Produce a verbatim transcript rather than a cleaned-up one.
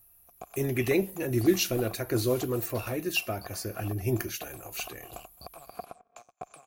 In Gedenken an die Wildschwein-Attacke sollte man vor Heides Sparkasse einen Hinkelstein aufstellen.